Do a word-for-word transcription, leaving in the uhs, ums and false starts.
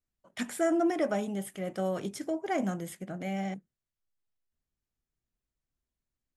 たくさん飲めればいいんですけれど、いちごぐらいなんですけどね。